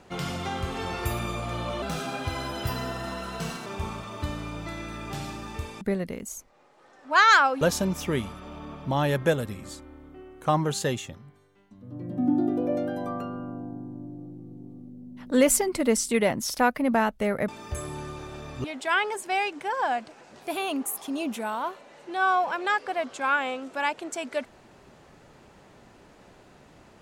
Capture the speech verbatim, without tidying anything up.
Abilities. Wow! Lesson three. My abilities. Conversation. Listen to the students talking about their... Your drawing is very good. Thanks. Can you draw? No, I'm not good at drawing, but I can take good...